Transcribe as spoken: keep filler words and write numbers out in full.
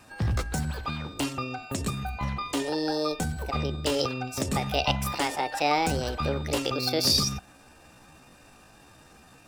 Ini keripik sebagai ekstra saja, yaitu keripik usus.